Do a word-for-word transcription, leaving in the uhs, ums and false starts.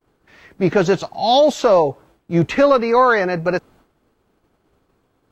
because it's also utility-oriented, but it's